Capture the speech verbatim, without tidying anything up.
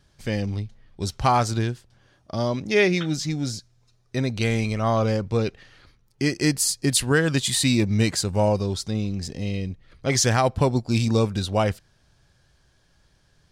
family was positive. Um, yeah, he was he was in a gang and all that, but it, it's it's rare that you see a mix of all those things. And like I said, how publicly he loved his wife.